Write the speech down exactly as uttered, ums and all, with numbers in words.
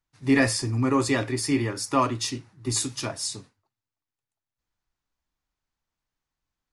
Diresse numerosi altri serial storici di successo.